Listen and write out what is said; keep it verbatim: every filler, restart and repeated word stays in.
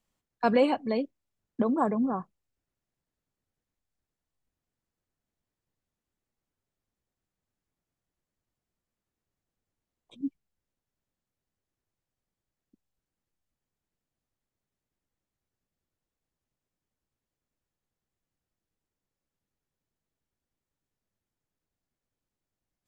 Hợp lý, hợp lý. Đúng rồi, đúng rồi.